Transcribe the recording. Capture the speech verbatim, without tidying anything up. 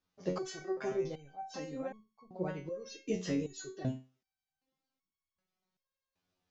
Arteko ferrokarrila irratsaioan kokoari buruz hitz egin zuten.